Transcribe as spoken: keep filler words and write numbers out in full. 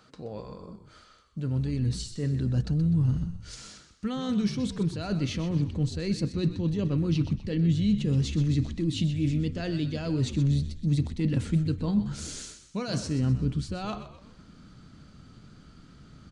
pour euh, demander le système de bâton. Euh, plein de choses comme ça, d'échanges ou de conseils. Ça peut être pour dire, bah moi j'écoute telle musique, est-ce que vous écoutez aussi du heavy metal les gars, ou est-ce que vous, vous écoutez de la flûte de Pan? Voilà, c'est un peu tout ça.